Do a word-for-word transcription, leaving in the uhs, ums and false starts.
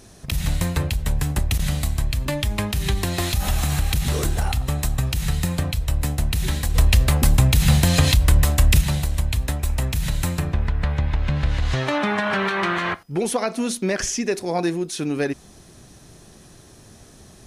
Bonsoir à tous, merci d'être au rendez-vous de ce nouvel épisode.